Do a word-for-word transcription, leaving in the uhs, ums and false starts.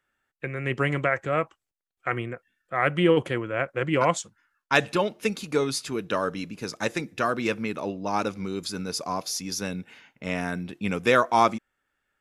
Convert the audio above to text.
and then they bring him back up. I mean, I'd be okay with that. That'd be awesome. I don't think he goes to a Darby because I think Darby have made a lot of moves in this offseason, and you know they're obviously